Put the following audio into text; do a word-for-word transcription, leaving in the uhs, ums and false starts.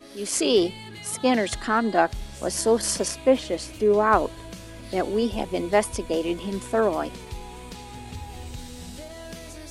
You see, Skinner's conduct was so suspicious throughout that we have investigated him thoroughly.